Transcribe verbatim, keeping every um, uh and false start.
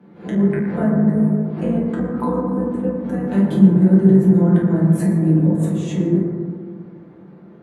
I can hear there is not one single official